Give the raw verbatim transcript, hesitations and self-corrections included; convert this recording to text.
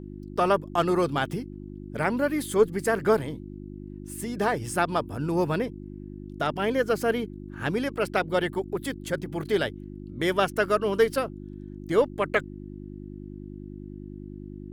तलब अनुरोधमाथि राम्ररी सोचविचार गरेँ। सिधा हिसाबमा भन्नु हो भने तपाईँले जसरी हामीले प्रस्ताव गरेको उचित क्षतिपूर्तिलाई बेवास्ता गर्नुहुँदैछ त्यो पटक